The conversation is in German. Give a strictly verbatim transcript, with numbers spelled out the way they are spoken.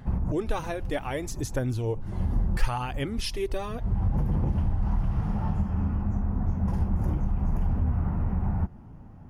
Unterhalb der eins ist dann so K M steht da.